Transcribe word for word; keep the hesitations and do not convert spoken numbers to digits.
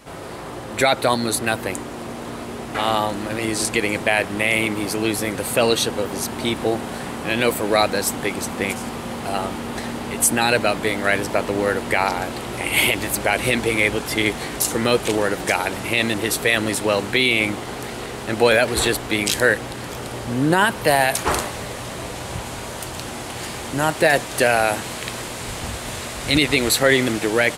dropped almost nothing. Um, I mean, he's just getting a bad name. He's losing the fellowship of his people. And I know for Rob, that's the biggest thing. Um, it's not about being right. It's about the Word of God. And it's about him being able to promote the Word of God and him and his family's well-being. And boy, that was just being hurt. Not that... Not that uh, anything was hurting them directly.